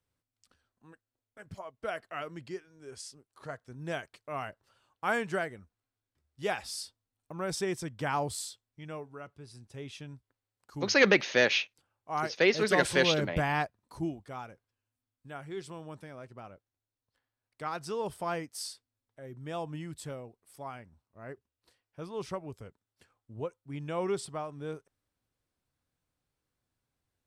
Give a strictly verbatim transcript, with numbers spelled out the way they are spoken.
Let me pop back. All right, let me get in this. Crack the neck. All right. Iron Dragon. Yes. I'm going to say it's a Gauss, you know, representation. Cool. Looks like a big fish. All right. His face looks like a fish to me. Bat. Cool. Got it. Now, here's one, one thing I like about it. Godzilla fights a male Mewtwo flying, right? Has a little trouble with it. What we notice about this